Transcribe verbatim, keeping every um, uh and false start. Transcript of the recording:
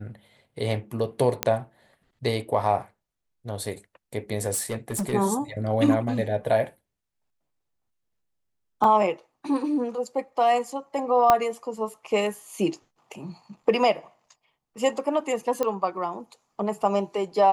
ejemplo, torta de cuajada. No sé, ¿qué piensas? ¿Sientes que Ajá. sería una buena manera de atraer? A ver, respecto a eso, tengo varias cosas que decirte. Primero, siento que no tienes que hacer un background. Honestamente, ya